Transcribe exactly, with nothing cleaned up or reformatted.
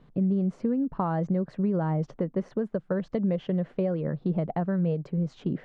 In the ensuing pause, Noakes realized that this was the first admission of failure he had ever made to his chief.